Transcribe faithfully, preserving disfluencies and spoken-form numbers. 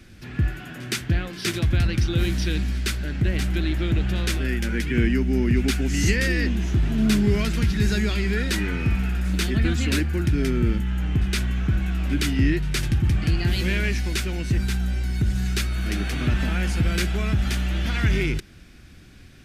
Bouncing off Alex Lewington and then Billy Vunipola. Avec euh, Yobo, Yobo pour Millet, ou heureusement qu'il les a vu arriver. Et, euh, et deux sur l'épaule de, de Millet. Oui, oui, je confirme aussi. Ah, il est pas mal à temps. Ouais, ça va aller quoi là? Parahit.